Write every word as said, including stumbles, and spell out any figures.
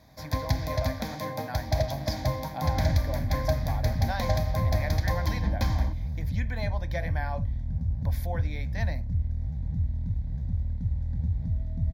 He was only like one hundred nine pitches uh, going into the bottom of the ninth, and they had a three-run lead at that point. If you'd been able to get him out before the eighth inning,